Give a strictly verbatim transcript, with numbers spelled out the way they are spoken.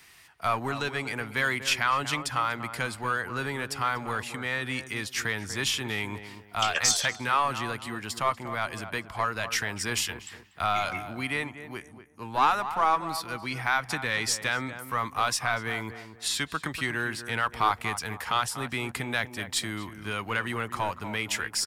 Uh, we're living in a very challenging time because we're living in a time where humanity is transitioning, uh, and technology, like you were just talking about, is a big part of that transition. Uh, we didn't. We, a lot of the problems that we have today stem from us having supercomputers in our pockets and constantly being connected to the whatever you want to call it, the matrix.